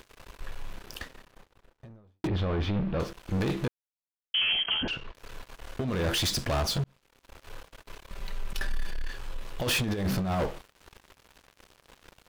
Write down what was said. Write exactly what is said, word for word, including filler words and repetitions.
En dan zal je zien dat Meetmail, om reacties te plaatsen. Als je nu denkt van nou,